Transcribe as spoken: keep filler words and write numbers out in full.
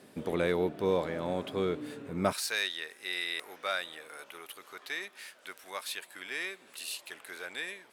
Pour l'aéroport et entre Marseille et Aubagne de l'autre côté, de pouvoir circuler d'ici quelques années.